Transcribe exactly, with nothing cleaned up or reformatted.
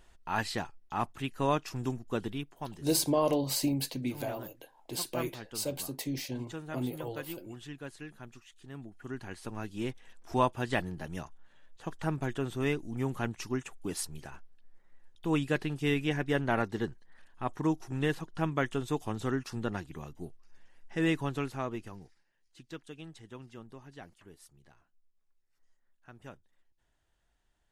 아시아, 아프리카와 중동 국가들이 포함됐습니다. This model seems to be valid, despite substitution on the olefin. 이천삼십 년까지 온실가스를 감축시키는 목표를 달성하기에 부합하지 않는다며 석탄 발전소의 운용 감축을 촉구했습니다. 또 이 같은 계획에 합의한 나라들은 앞으로 국내 석탄 발전소 건설을 중단하기로 하고 해외 건설 사업의 경우 직접적인 재정 지원도 하지 않기로 했습니다. 한편